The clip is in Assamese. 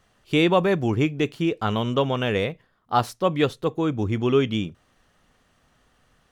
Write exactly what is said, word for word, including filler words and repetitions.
সেইবাবে বুঢ়ীক দেখি আনন্দ মনেৰে আস্তব্যস্তকৈ বহিবলৈ দি